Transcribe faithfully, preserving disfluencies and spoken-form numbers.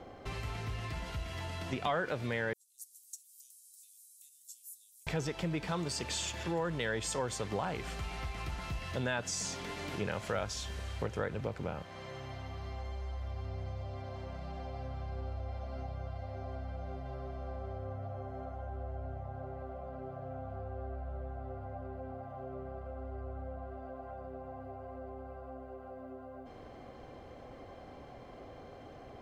The art of marriage, because it can become this extraordinary source of life. And that's, you know, for us, worth writing a book about.